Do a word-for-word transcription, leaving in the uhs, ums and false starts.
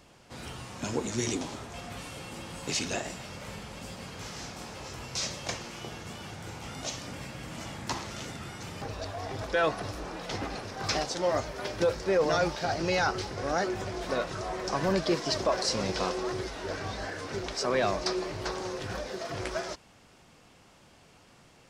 And what you really want, if you let it. Bill. Yeah, tomorrow. Look, Bill. No right? cutting me up, all right? Look, I want to give this boxing a go. So we are.